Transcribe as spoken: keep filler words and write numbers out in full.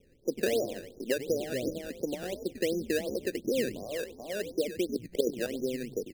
The playoffs. Your team ready tomorrow to change your outlook of the game. Our, our objective is to take one game and take